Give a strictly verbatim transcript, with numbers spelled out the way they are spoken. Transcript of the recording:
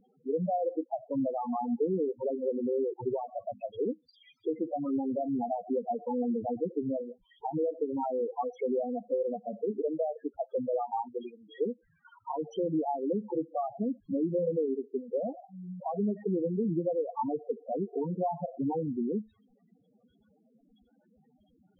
இரண்டாயிரத்தி பத்தொன்பதாம் ஆண்டு உலகிலே உருவாக்கப்பட்டது. சுசி தமிழ் மன்றம் நடாத்திய கல்பனை நிகழ்வு பின்னர் தமிழர் திருநாள் ஆஸ்திரேலியா என பெயரிடப்பட்டு இரண்டாயிரத்தி பத்தொன்பதாம் ஆண்டில் இருந்து ஆஸ்திரேலியாவிலே குறிப்பாக மெல்போர்னிலே இருக்கின்ற பதினெட்டிலிருந்து இருபது அமைப்புகள் ஒன்றாக இணைந்து